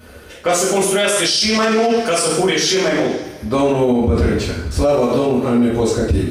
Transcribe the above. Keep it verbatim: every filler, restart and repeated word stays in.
Ca să construiască și mai mult, ca să fure și mai mult. Domnul Bătrâncea, slava Domnului, noi ne poscătili.